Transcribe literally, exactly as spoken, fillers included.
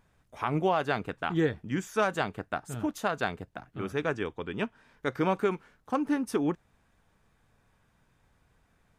광고하지 않겠다, 예. 뉴스하지 않겠다, 스포츠하지 않겠다. 요 세 가지였거든요. 그러니까 그만큼 컨텐츠